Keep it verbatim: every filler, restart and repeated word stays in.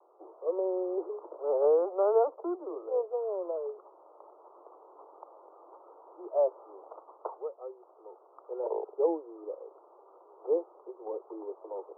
I mean, there's nothing else to do. You know what I'm saying? Like, she asked me, what are you smoking? And I show you, like, this is what we were smoking.